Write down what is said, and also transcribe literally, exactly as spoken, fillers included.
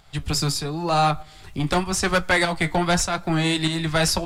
para o seu celular. Então você vai pegar o que? Conversar com ele, ele vai soltar